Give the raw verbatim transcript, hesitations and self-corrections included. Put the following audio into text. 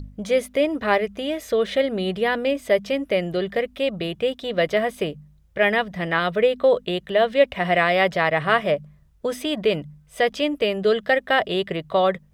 जिस दिन भारतीय सोशल मीडिया में सचिन तेंदुलकर के बेटे की वजह से, प्रणव धनावड़े को एकलव्य ठहराया जा रहा है, उसी दिन, सचिन तेंदुलकर का एक रिकॉर्ड